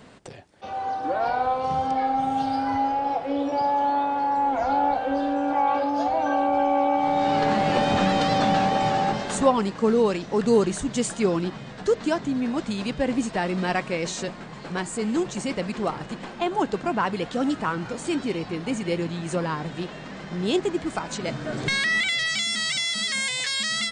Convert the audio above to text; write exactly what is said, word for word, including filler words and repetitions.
네. Suoni, colori, odori, suggestioni, tutti ottimi motivi per visitare Marrakech. Ma se non ci siete abituati, è molto probabile che ogni tanto sentirete il desiderio di isolarvi. Niente di più facile.